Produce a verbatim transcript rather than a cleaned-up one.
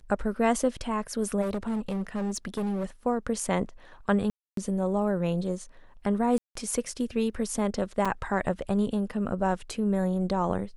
A progressive tax was laid upon incomes beginning with four percent on incomes in the lower ranges and rising to sixty-three percent of that part of any income above two million dollars.